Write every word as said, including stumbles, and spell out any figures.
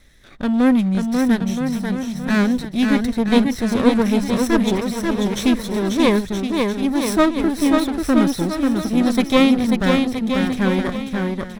On learning these defenses, and eager to convince his over-hasty subjects that the chief still lived, he was so profuse with promises that he was again embarrassed and carried up.